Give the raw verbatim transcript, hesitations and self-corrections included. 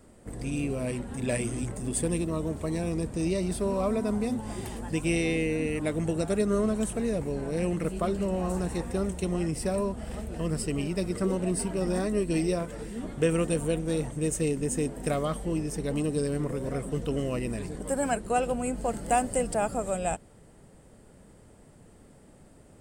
Y las instituciones que nos acompañaron en este día, y eso habla también de que la convocatoria no es una casualidad, pues es un respaldo a una gestión que hemos iniciado, a una semillita que estamos a principios de año y que hoy día ve brotes verdes de ese, de ese trabajo y de ese camino que debemos recorrer junto como Vallenares. Usted remarcó algo muy importante, el trabajo con la